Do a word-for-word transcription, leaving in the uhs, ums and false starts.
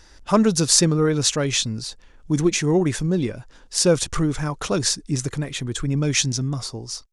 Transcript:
Hundreds of similar illustrations, with which you're already familiar, serve to prove how close is the connection between emotions and muscles.